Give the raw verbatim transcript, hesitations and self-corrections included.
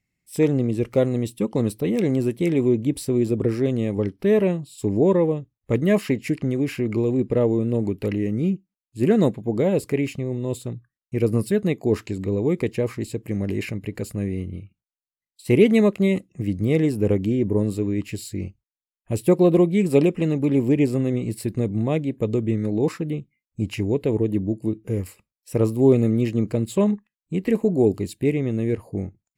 Цельными зеркальными стеклами стояли незатейливые гипсовые изображения Вольтера, Суворова, поднявшие чуть не выше головы правую ногу Тольяни, зеленого попугая с коричневым носом и разноцветной кошки с головой, качавшейся при малейшем прикосновении. В среднем окне виднелись дорогие бронзовые часы, а стекла других залеплены были вырезанными из цветной бумаги подобиями лошади и чего-то вроде буквы F с раздвоенным нижним концом и треуголкой с перьями наверху.